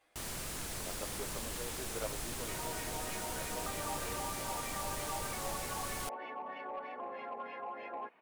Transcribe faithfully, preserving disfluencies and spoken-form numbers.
Następuje samozřejmě zdravotní kontrola.